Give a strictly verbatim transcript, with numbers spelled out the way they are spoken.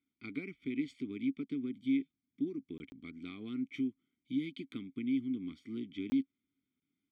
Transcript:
اگر فہرست ؤری پتہٕ ؤری پوٗرٕ پٲٹھۍ بدلاوان چھُ یہِ ہیٚکہِ کمپنی ہُنٛد مسلہٕ جٲری